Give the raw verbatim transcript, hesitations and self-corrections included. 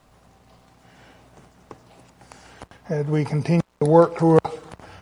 as we continue to work toward